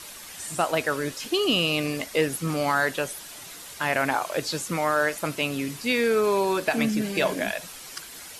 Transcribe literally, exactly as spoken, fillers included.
But like a routine is more just, I don't know, it's just more something you do that makes mm-hmm. you feel good.